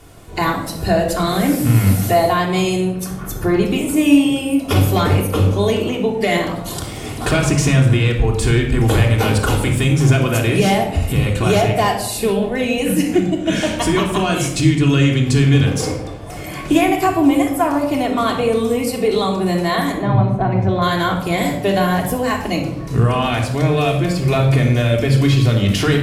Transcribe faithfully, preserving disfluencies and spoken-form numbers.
out per time, mm. but I mean, it's pretty busy. The flight is completely booked out. Classic sounds of the airport too, people banging those coffee things, is that what that is? Yeah. Yeah, classic. Yeah, that sure is. So your flight's due to leave in two minutes? Yeah, in a couple minutes. I reckon it might be a little bit longer than that. No one's starting to line up yet, but uh, it's all happening. Right, well, uh, best of luck and uh, best wishes on your trip.